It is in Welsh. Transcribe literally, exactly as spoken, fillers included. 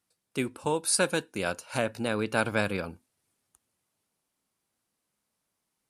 Dyw pob sefydliad heb newid arferion.